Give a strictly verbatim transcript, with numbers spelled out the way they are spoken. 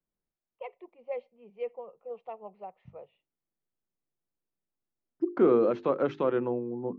O que é que tu quiseste dizer com que eles estavam a gozar com os fãs? Porque a, histó- a história não, não,